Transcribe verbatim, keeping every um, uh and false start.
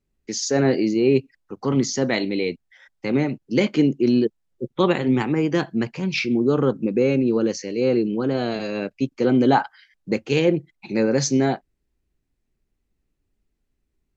في السنه إذا ايه في القرن السابع الميلادي. تمام. لكن ال- الطابع المعماري ده ما كانش مجرد مباني ولا سلالم ولا في الكلام ده، لا. ده كان احنا درسنا